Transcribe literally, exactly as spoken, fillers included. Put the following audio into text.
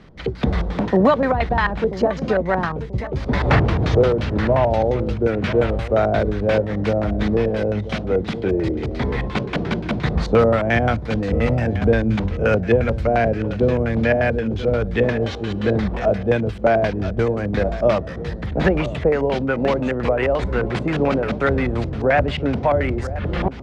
We'll be right back with Judge Joe Brown. Sir Jamal has been identified as having done this. Let's see. Sir Anthony has been identified as doing that, and Sir Dennis has been identified as doing the other. I think he should pay a little bit more than everybody else does, because he's the one that'll throw these ravishing parties.